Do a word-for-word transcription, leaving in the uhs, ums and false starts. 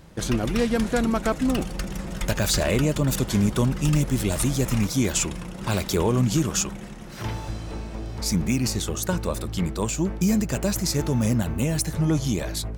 Για συναυλία για μηχάνημα καπνού. Τα καυσαέρια των αυτοκινήτων είναι επιβλαβή για την υγεία σου, αλλά και όλων γύρω σου. Συντήρησε σωστά το αυτοκίνητό σου ή αντικατάστησέ το με ένα νέας τεχνολογίας.